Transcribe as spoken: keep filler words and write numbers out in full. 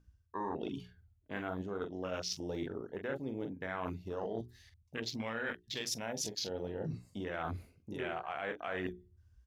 early, and I enjoyed it less later. It definitely went downhill. There's more Jason Isaacs earlier. Yeah, yeah. I, I